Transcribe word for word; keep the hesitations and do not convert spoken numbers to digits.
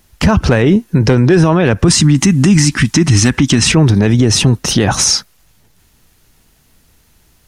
CarPlay donne désormais la possibilité d'exécuter des applications de navigation tierces.